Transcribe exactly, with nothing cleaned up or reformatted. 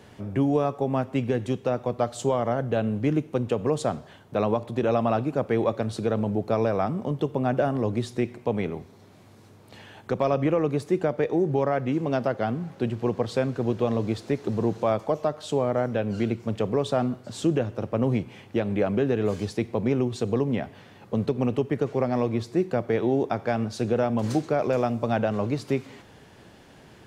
dua koma tiga juta kotak suara dan bilik pencoblosan. Dalam waktu tidak lama lagi K P U akan segera membuka lelang untuk pengadaan logistik pemilu. Kepala Biro Logistik K P U Boradi mengatakan tujuh puluh persen kebutuhan logistik berupa kotak suara dan bilik pencoblosan sudah terpenuhi yang diambil dari logistik pemilu sebelumnya. Untuk menutupi kekurangan logistik, K P U akan segera membuka lelang pengadaan logistik